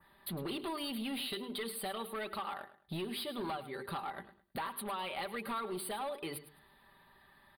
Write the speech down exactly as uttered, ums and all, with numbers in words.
We believe you shouldn't just settle for a car. You should love your car. That's why every car we sell is